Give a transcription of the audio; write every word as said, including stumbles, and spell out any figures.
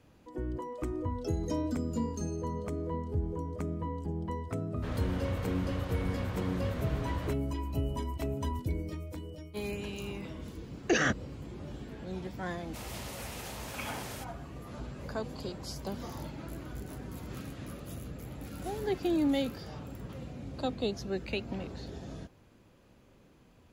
Need to find cupcake stuff. How can you make cupcakes with cake mix?